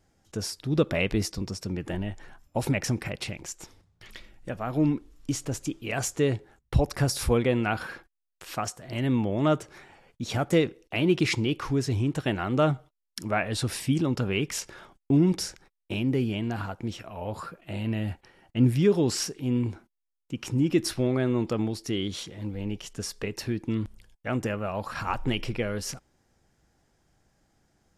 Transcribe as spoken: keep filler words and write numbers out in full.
dass du dabei bist und dass du mir deine Aufmerksamkeit schenkst. Ja, warum ist das die erste Podcast-Folge nach fast einem Monat? Ich hatte einige Schneekurse hintereinander, war also viel unterwegs und Ende Jänner hat mich auch eine, ein Virus in die Knie gezwungen und da musste ich ein wenig das Bett hüten. Ja, und der war auch hartnäckiger als